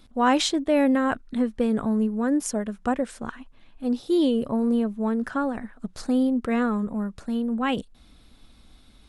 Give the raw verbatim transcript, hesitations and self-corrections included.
Why should there not have been only one sort of butterfly, and he only of one color, a plain brown or a plain white?